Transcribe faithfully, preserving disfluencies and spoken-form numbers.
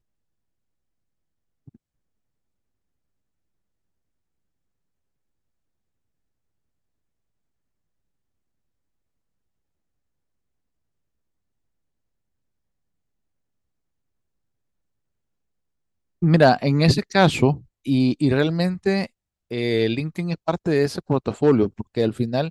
Mira, en ese caso, y, y realmente eh, LinkedIn es parte de ese portafolio, porque al final